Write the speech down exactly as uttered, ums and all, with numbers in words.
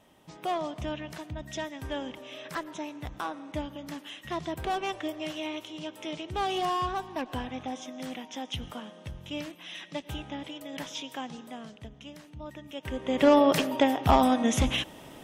보도를 건너자는 우리 앉아있는 언덕을 넘어가다 보면 그녀의 기억들이 모여 널 바래다시 늘어져 죽었던 길 날 기다리느라 시간이 남던 길 모든 게 그대로인데 어느새